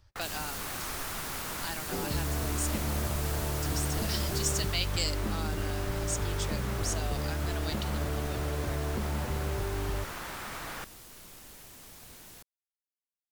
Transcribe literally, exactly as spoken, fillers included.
But um, I don't know. I have to like save a little just to just to make it on a, a ski trip. So I'm gonna wait till they're a little bit older.